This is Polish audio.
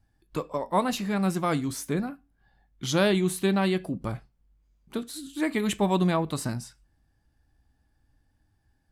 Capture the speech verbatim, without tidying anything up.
To ona się chyba nazywała Justyna? Że Justyna je kupę. To z jakiegoś powodu miało to sens.